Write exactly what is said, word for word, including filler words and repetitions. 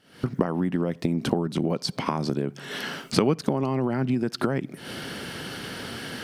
by redirecting towards what's positive. So what's going on around you that's great?